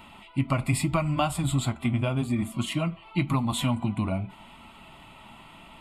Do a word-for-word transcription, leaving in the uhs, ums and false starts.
y participan más en sus actividades de difusión y promoción cultural.